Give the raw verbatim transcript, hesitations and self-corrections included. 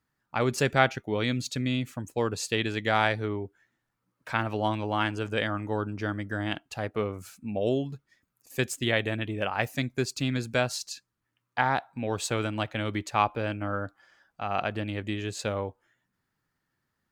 I would say Patrick Williams to me from Florida State is a guy who kind of along the lines of the Aaron Gordon, Jeremy Grant type of mold fits the identity that I think this team is best at, more so than like an Obi Toppin or uh, a Deni Avdija. So